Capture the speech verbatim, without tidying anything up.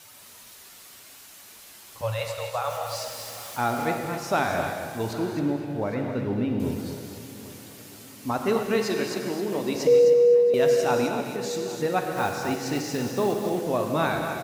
Con esto vamos a repasar los últimos cuarenta domingos. Mateo trece, versículo uno dice: Ya salió Jesús de la casa y se sentó junto al mar.